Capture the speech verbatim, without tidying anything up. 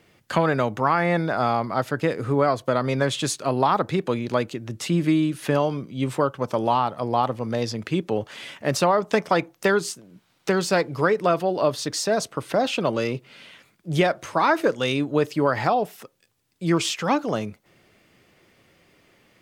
Conan O'Brien. Um, I forget who else, but I mean, there's just a lot of people. You, like the T V, film, you've worked with a lot, a lot of amazing people. And so I would think like there's there's that great level of success professionally, yet privately with your health, you're struggling.